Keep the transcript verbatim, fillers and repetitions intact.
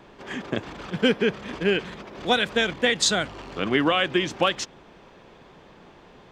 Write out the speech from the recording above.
What if they're dead, sir? Then we ride these bikes